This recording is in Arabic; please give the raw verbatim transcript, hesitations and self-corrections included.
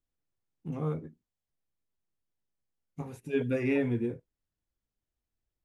آه، بس يبقى جامد يعني.